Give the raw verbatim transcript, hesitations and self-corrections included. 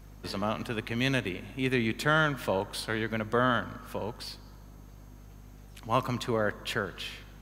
them out into the community. Either you turn, folks, or you're going to burn, folks. Welcome to our church.